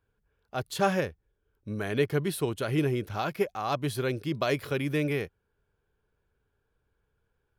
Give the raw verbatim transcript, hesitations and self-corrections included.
اچھا ہے! میں نے کبھی سوچا ہی نہیں تھا کہ آپ اس رنگ کی بائیک خریدیں گے۔